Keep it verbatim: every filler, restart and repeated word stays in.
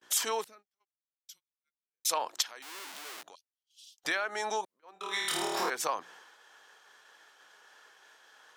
수요산에서 자유이용권, 대한민국 면도기 도로코에서